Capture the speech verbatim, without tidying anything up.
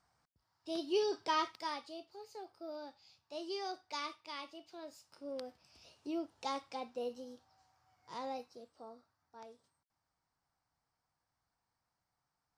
Did you gaga J puzzle cool? Did you gaga J puzzle cool? You gaga daddy. I like J Paul. Bye.